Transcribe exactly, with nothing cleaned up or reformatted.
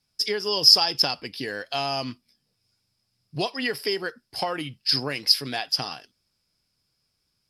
here's a little side topic here. Um, what were your favorite party drinks from that time?